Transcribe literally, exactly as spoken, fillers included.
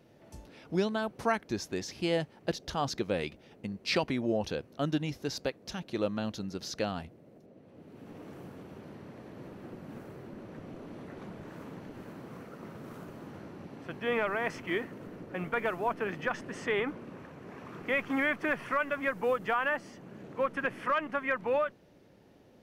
We'll now practice this here at Taskevåg in choppy water underneath the spectacular mountains of Skye. So doing a rescue in bigger water is just the same. Okay, can you move to the front of your boat, Janice? Go to the front of your boat.